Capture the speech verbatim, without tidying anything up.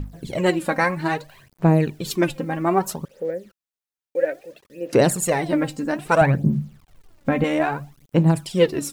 Ich ändere die Vergangenheit, weil ich möchte meine Mama zurückholen. Oder gut, nee, zuerst ist ja eigentlich, er möchte seinen Vater retten, weil der ja inhaftiert ist